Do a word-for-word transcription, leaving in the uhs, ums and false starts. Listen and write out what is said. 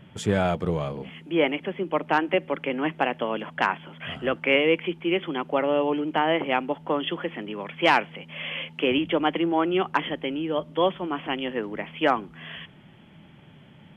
se ha aprobado. Bien, esto es importante porque no es para todos los casos. Ah. Lo que debe existir es un acuerdo de voluntades de ambos cónyuges en divorciarse, que dicho matrimonio haya tenido dos o más años de duración.